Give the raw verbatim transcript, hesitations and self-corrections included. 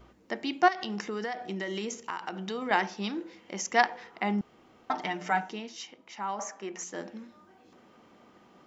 The people included in the list are Abdul Rahim Eshak and and Franklin Charles Gibson.